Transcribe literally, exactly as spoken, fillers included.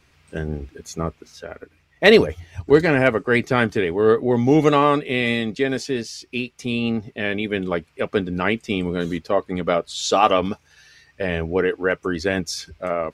and it's not this Saturday. Anyway, we're going to have a great time today. We're we're moving on in Genesis eighteen and even like up into nineteen. We're going to be talking about Sodom and what it represents uh,